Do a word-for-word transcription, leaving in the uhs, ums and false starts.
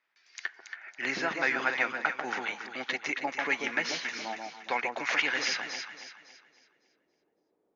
Les armes à uranium appauvri ont été employées massivement dans les conflits récents.